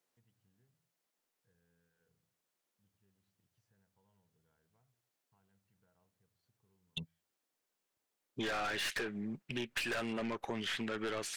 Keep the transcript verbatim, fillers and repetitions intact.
dikildi. Ee, dikileli işte iki sene falan oldu galiba. Halen fiber altyapısı kurulmamış. Ya işte bir planlama konusunda biraz